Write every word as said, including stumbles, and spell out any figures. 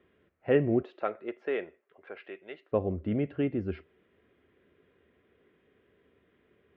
Helmut tankt E zehn und versteht nicht, warum Dimitri diese